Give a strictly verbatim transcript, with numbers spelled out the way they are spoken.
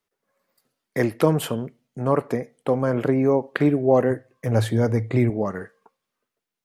El Thompson Norte toma el río Clearwater en la ciudad de Clearwater.